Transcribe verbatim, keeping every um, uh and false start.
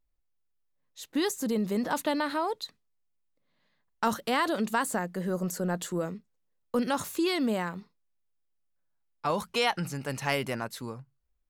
Spürst du den Wind auf deiner Haut? Auch Erde und Wasser gehören zur Natur. Und noch viel mehr. Auch Gärten sind ein Teil der Natur.